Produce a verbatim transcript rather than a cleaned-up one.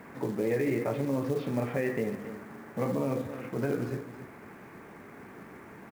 كوبايه ريت عشان ما نوصلش لمرحله تاني. ربنا يستر. وده